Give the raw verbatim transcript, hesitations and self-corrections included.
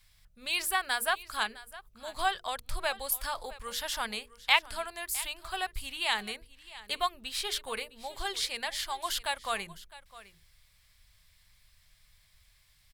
মির্জা নাজাফ খান মুঘল অর্থব্যবস্থা ও প্রশাসনে এক ধরনের শৃঙ্খলা ফিরিয়ে আনেন এবং বিশেষ করে মুঘল সেনার সংস্কার করেন।